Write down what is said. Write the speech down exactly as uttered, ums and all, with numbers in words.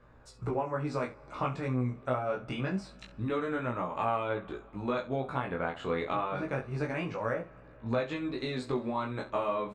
The one where he's like hunting uh, demons? No, no, no, no, no. Uh, le well, kind of actually. Uh, I think I, he's like an angel, right? Legend is the one of